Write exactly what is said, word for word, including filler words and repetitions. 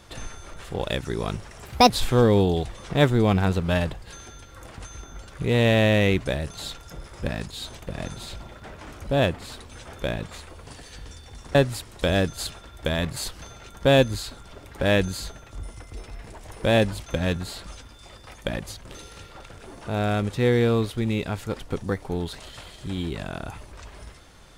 for everyone. Beds for all. Everyone has a bed. Yay, beds. Beds, beds. Beds, beds. Beds, beds, beds. Beds, beds. Beds, beds. Beds. Uh, materials, we need... I forgot to put brick walls here.